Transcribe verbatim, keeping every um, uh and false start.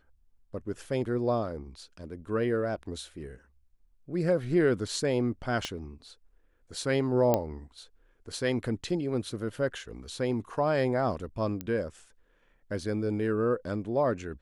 but with fainter lines and a grayer atmosphere. We have here the same passions, the same wrongs, the same continuance of affection, the same crying out upon death, as in the nearer and larger